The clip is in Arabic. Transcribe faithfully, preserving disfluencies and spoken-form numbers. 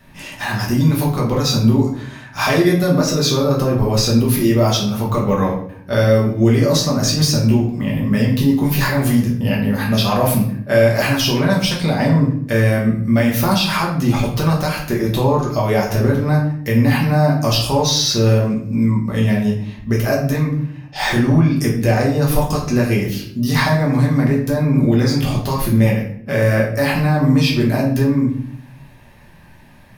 إحنا محتاجين نفكّر برّه الصندوق. حقيقي جدًا باسأل السؤال ده، طيب هو الصندوق فيه إيه بقى عشان نفكّر برّاه؟ آآ وليه أصلًا أسيب الصندوق؟ يعني ما يمكن يكون في حاجة مفيدة، يعني ما إحناش عرفنا. آآ إحنا في شغلنا بشكل عام آآ ما ينفعش حد يحطنا تحت إطار أو يعتبرنا إن إحنا أشخاص آمم يعني بتقدّم حلول إبداعية فقط لا غير. دي حاجة مهمة جدًا ولازم تحطها في دماغك. آآ إحنا مش بنقدّم